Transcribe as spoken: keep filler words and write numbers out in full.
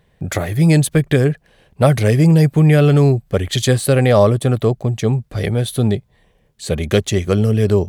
Driving instructor నా driving నైపుణ్యాలను పరీక్ష చేస్తారనే ఆలోచనతో కొంచెం భయమేస్తుంది. సరిగ్గా చేయగలనో లేదో.